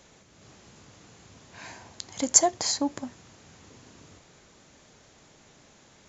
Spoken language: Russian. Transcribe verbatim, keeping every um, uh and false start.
рецепт супа